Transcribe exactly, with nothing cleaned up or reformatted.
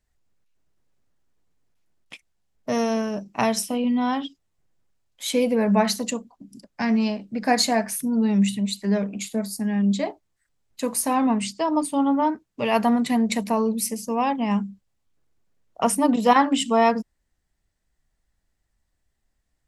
Ee, Ersa Yüner şeydi böyle başta çok hani birkaç şarkısını duymuştum işte dört üç dört sene önce. Çok sarmamıştı ama sonradan böyle adamın hani çatallı bir sesi var ya. Aslında güzelmiş bayağı.